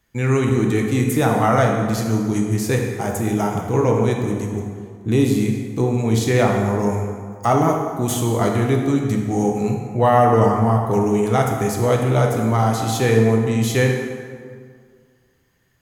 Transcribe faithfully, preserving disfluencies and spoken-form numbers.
níròyìn ò jẹ́ kí etí àwọn ará ìlú di sí gbogbo ìgbésẹ̀ àti ìlànà tó rọ̀ mọ́ ètò ìdìbò léyìí tó mú iṣẹ́ àwọn rọrùn. Alákòóso àjọ elétò ìdìbò ọ̀hún wá rọ àwọn akọ̀ròyìn láti tẹ̀síwájú láti máa ṣiṣẹ́ wọn bí iṣẹ́